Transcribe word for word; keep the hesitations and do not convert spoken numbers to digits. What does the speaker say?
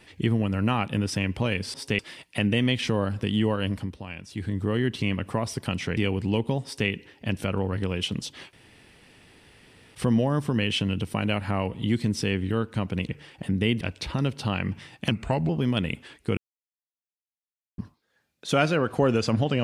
even when they're not in the same place, state, and they make sure that you are in compliance. You can grow your team across the country, deal with local, state, and federal regulations. For more information and to find out how you can save your company and they a ton of time and probably money, go to. So as I record this, I'm holding up